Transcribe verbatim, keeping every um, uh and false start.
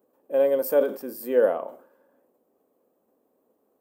and I'm going to set it to zero.